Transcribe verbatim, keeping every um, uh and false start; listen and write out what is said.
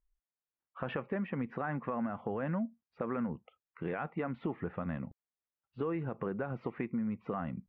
חשבתם שמצרים כבר מאחורינו? סבלנות, קריעת ים סוף לפנינו. זוהי הפרידה הסופית ממצרים,